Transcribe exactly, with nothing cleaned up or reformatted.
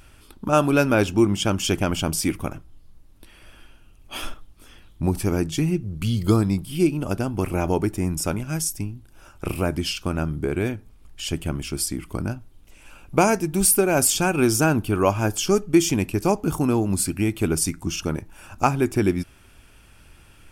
معمولا مجبور میشم شکمشم سیر کنم. متوجه بیگانگی این آدم با روابط انسانی هستین؟ ردش کنم بره، شکمش رو سیر کنم. بعد دوست داره از شر زن که راحت شد بشینه کتاب بخونه و موسیقی کلاسیک گوش کنه. اهل تلویزیون